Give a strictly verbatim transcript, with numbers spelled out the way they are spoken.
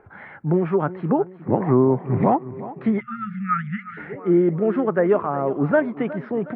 Bonjour à Thibaut. Bonjour. Bonjour. Qui eux vont arriver. Et bonjour d'ailleurs à, aux invités qui sont